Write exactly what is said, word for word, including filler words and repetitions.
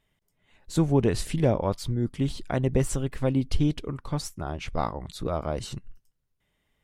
So wurde es vielerorts möglich, eine bessere Qualität und Kosteneinsparung zu erreichen.